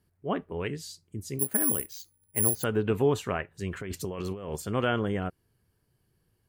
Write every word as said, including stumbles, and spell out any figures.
white boys in single families. And also the divorce rate has increased a lot as well. So not only are